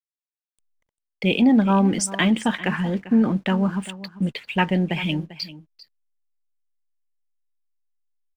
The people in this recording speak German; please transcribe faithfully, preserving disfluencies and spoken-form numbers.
Der Innenraum ist einfach gehalten und dauerhaft mit Flaggen behängt.